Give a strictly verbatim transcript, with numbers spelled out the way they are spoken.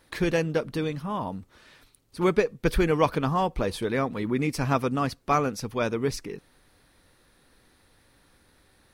could end up doing harm. So we're a bit between a rock and a hard place, really, aren't we? We need to have a nice balance of where the risk is.